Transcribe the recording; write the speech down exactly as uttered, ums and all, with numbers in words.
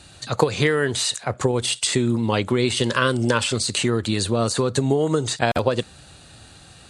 a coherent approach to migration and national security as well. So at the moment, uh, what